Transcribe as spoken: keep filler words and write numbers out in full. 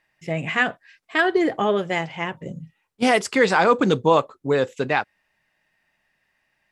thing. How, how did all of that happen? Yeah, it's curious. I opened the book with the that